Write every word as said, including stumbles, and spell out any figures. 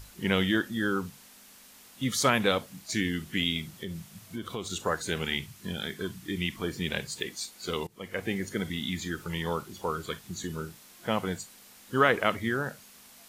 you know, you're you're you've signed up to be in the closest proximity, you know, any place in the United States. So, like, I think it's going to be easier for New York as far as like consumer confidence. You're right. Out here,